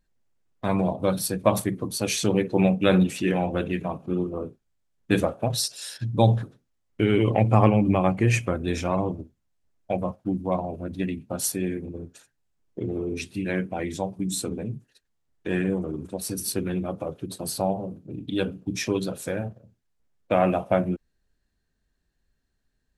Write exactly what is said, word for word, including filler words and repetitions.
Un mois, bah, c'est parfait. Comme ça, je saurai comment planifier, on va dire, un peu euh, les vacances. Donc, euh, en parlant de Marrakech, bah, déjà, on va pouvoir, on va dire, y passer, euh, euh, je dirais, par exemple, une semaine. Et euh, dans cette semaine-là, bah, de toute façon, il y a beaucoup de choses à faire. T'as la famille